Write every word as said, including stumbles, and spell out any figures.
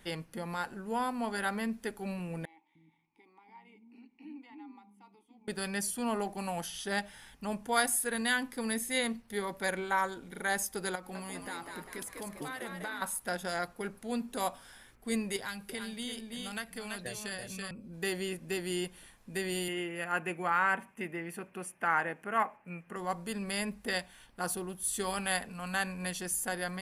esempio, ma l'uomo veramente comune, che magari viene ammazzato subito e nessuno lo conosce, non può essere neanche un esempio per la- il resto della comunità, perché scompare e basta, cioè a quel punto, quindi anche lì non è che uno dice non- devi, devi, devi adeguarti, devi sottostare, però mh, probabilmente la soluzione non è necessariamente